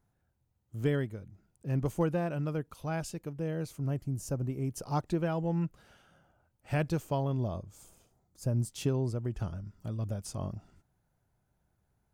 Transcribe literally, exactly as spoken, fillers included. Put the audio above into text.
Very good. And before that, another classic of theirs from nineteen seventy-eight's Octave album, Had to Fall in Love. Sends chills every time. I love that song.